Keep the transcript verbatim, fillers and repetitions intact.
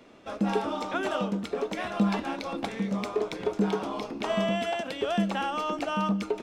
Yo quiero bailar contigo, Río Tahondo. Eh, Río está hondo.